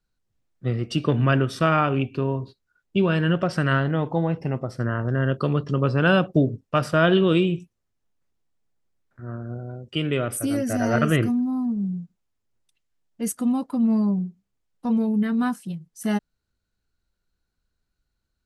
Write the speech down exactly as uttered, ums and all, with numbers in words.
Desde chicos malos hábitos. Y bueno, no pasa nada, no, como esto no pasa nada, no, no, como esto no pasa nada, pum, pasa algo y ¿a quién le vas a Sí, o cantar? ¿A sea, es Gardel? como, es como, como, como una mafia. O sea,